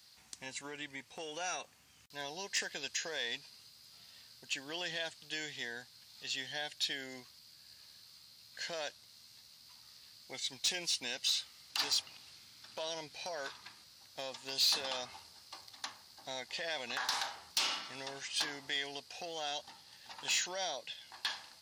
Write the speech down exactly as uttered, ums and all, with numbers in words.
and it's ready to be pulled out. Now a little trick of the trade, what you really have to do here is you have to cut with some tin snips this bottom part of this uh, uh, cabinet in order to be able to pull out the shroud.